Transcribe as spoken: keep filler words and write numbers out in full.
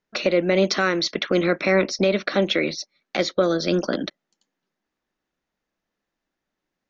Relocated many times between her parents' native countries as well as England.